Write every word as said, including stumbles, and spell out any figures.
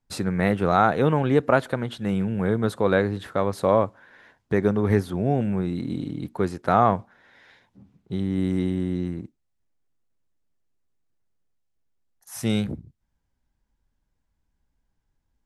ensino médio lá. Eu não lia praticamente nenhum. Eu e meus colegas, a gente ficava só pegando o resumo e, e coisa e tal. E sim,